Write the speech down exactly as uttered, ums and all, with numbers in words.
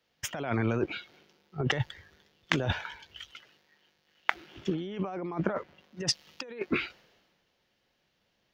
സ്ഥലമാണുള്ളത്. Okay, എന്താ ഈ ഭാഗം മാത്രം ജസ്റ്റ് ഒരു